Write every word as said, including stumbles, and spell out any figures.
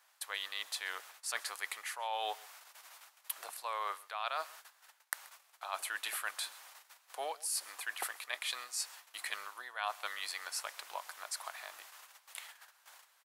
where you need to selectively control the flow of data uh, through different ports and through different connections. You can reroute them using the selector block, and that's quite handy.